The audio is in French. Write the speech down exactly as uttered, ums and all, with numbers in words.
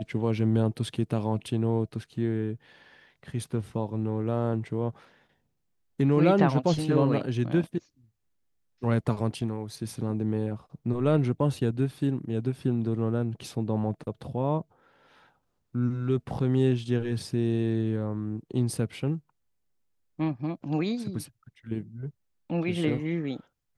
tu vois, j'aime bien tout ce qui est Tarantino, tout ce qui est Christopher Nolan, tu vois. Et Oui, Nolan, je pense qu'il Tarantino, en oui. a. J'ai deux Ouais. films. Ouais, Tarantino aussi, c'est l'un des meilleurs. Nolan, je pense qu'il y a deux films. Il y a deux films de Nolan qui sont dans mon top trois. Le premier, je dirais, c'est euh, Inception. Mhm. C'est Oui, possible que tu l'aies vu, oui, c'est je l'ai sûr. vu, oui.